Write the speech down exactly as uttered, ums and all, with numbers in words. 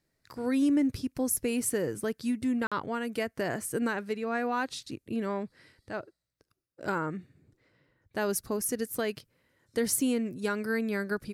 scream in people's faces. Like, you do not want to get this. In that video I watched, you know, that, um, that was posted, it's like, they're seeing younger and younger people